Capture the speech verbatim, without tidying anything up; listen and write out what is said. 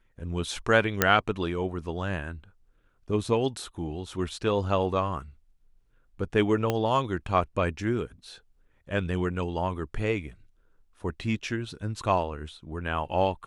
and was spreading rapidly over the land, those old schools were still held on. But they were no longer taught by Druids, and they were no longer pagan, for teachers and scholars were now all